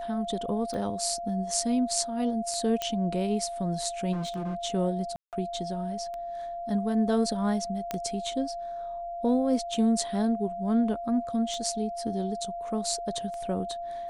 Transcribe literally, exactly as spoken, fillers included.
counted aught else than the same silent, searching gaze from the strangely mature little creature's eyes, and when those eyes met the teacher's, always June's hand would wander unconsciously to the little cross at her throat,